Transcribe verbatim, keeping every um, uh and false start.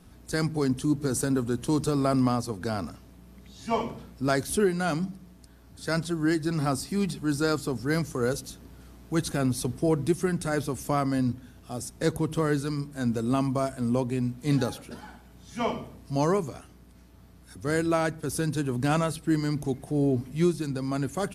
ten point two percent of the total landmass of Ghana. Sure. Like Suriname, Ashanti region has huge reserves of rainforest, which can support different types of farming as ecotourism and the lumber and logging industry. Sure. Moreover, a very large percentage of Ghana's premium cocoa used in the manufacture